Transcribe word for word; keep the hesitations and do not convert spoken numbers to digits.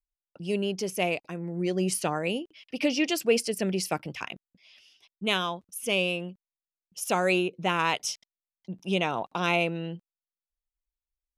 you need to say, I'm really sorry, because you just wasted somebody's fucking time. Now, saying, sorry that, you know, I'm